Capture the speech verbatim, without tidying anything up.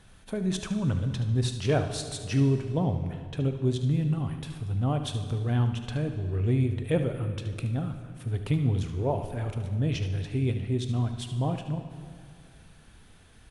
So this tournament and this jousts dured long, till it was near night, for the knights of the Round Table relieved ever unto King Arthur, for the king was wroth out of measure that he and his knights might not